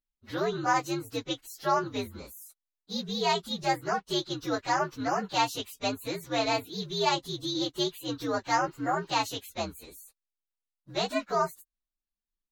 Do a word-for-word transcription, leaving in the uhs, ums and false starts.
Growing margins depict strong business. E B I T does not take into account non-cash expenses, whereas E B I T D A takes into account non-cash expenses. Better costs.